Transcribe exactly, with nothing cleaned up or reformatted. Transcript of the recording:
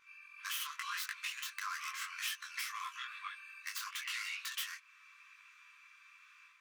A supplies computer guided from mission control. It's up to Kane to check.